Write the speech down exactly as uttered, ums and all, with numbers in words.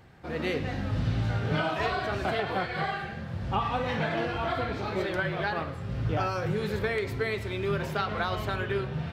Ready? Yeah. It's on the table. I'll, I'll, I'll, I'll finish it. Right, you got it? Yeah. Uh, he was just very experienced and he knew what to stop what I was trying to do.